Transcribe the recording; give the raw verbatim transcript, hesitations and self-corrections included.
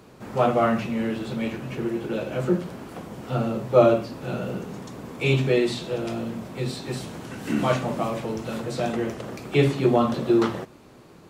one of our engineers is a major contributor to that effort. Uh, but uh, HBase uh, is, is much more powerful than Cassandra if you want to do